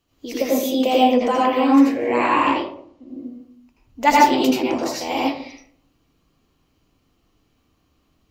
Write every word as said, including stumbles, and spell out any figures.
You can see there in the background, right? That's the internet box there.